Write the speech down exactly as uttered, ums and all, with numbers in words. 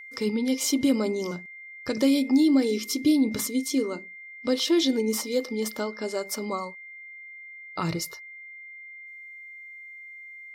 меня к себе манила, когда я дней моих тебе не посвятила. Большой же ныне свет мне стал казаться мал. Арест.